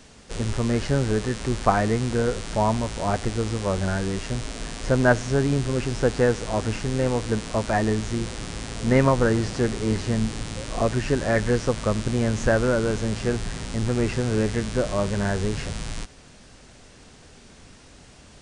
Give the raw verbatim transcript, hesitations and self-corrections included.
information related to filing the form of articles of organization, some necessary information such as official name of the of L L C, name of registered agent, official address of company, and several other essential information related to the organization.